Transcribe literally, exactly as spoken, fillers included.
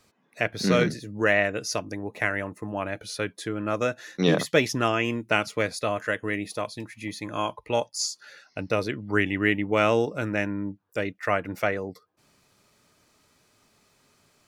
episodes. Mm. It's rare that something will carry on from one episode to another. Yeah. Deep Space Nine, that's where Star Trek really starts introducing arc plots and does it really, really well. And then they tried and failed.